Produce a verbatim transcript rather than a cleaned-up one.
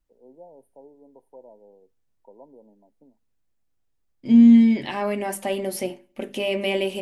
Ella está viviendo fuera de Colombia, me imagino. Mm, ah, bueno, hasta ahí no sé, porque me alejé